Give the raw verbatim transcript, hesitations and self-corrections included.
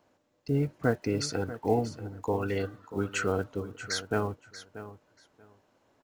They practice an Old Mongolian ritual to expel them.